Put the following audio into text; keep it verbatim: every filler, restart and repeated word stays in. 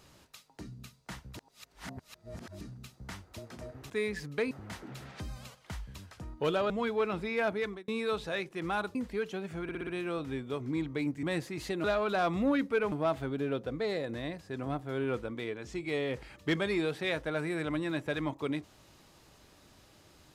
Hola, muy buenos días, bienvenidos a este martes veintiocho de febrero de dos mil veinte. Y se nos da hola muy, pero nos va febrero también, ¿eh? Se nos va febrero también. Así que bienvenidos, ¿eh? Hasta las diez de la mañana estaremos con esto.